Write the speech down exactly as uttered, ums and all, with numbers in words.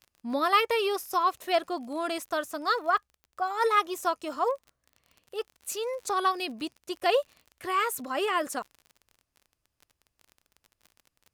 मलाई त यो सफ्टवेयरको गुणस्तरसँग वाक्क लागिसक्यो हौ। एकछिन चलाउने बित्तिकै क्र्यास भइहाल्छ।